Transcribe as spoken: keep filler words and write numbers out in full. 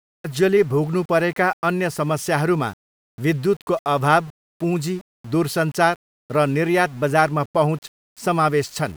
राज्यले भोग्नु परेका अन्य समस्याहरूमा विद्युतको अभाव, पुँजी, दूरसञ्चार र निर्यात बजारमा पहुँच समावेश छन्।